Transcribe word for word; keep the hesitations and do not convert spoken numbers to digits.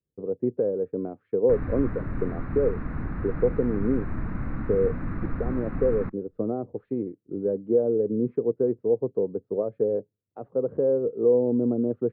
החברתית האלה שמאפשרות, אוניטה, שמאפשר לתוכן מיני, שאישה מייצרת מרצונה החופשי להגיע למי שרוצה לצרוך אותו בצורה שאף אחד אחר לא ממנף